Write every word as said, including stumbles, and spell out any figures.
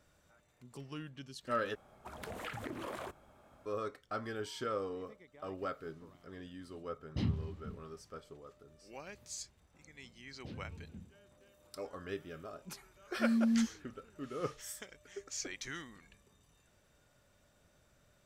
Glued to the screen. Alright. Look, I'm gonna show a weapon. I'm gonna use a weapon a little bit, one of the special weapons. What? You're gonna use a weapon? Oh, or maybe I'm not. who, who knows? Stay tuned.